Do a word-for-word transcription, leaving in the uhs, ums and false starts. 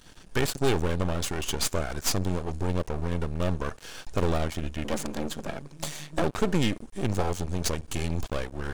Basically, a randomizer is just that. It's something that will bring up a random number that allows you to do different things with that. Now, it could be involved in things like gameplay, where